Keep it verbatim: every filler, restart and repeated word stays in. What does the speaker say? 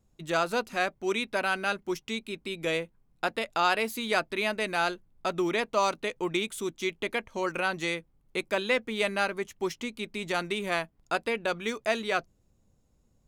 ਇਜਾਜ਼ਤ ਹੈ ਪੂਰੀ ਤਰ੍ਹਾਂ ਨਾਲ ਪੁਸ਼ਟੀ ਕੀਤੀ ਗਏ ਅਤੇ ਆਰਏਸੀ ਯਾਤਰੀਆਂ ਦੇ ਨਾਲ ਅਧੂਰੇ ਤੌਰ ਤੇ ਉਡੀਕ ਸੂਚੀ ਟਿਕਟ ਹੋਲਡਰਾਂ ਜੇ ਇਕੱਲੇ ਪੀਐੱਨਆਰ ਵਿੱਚ ਪੁਸ਼ਟੀ ਕੀਤੀ ਜਾਂਦੀ ਹੈ ਅਤੇ ਡਬਲਿਊਐੱਲ ਯਾਤ